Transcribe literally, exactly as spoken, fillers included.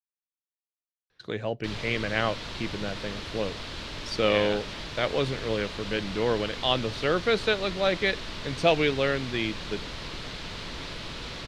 Basically helping Heyman out, keeping that thing afloat. So yeah. that wasn't really a forbidden door. When it, on the surface it looked like it, until we learned the, the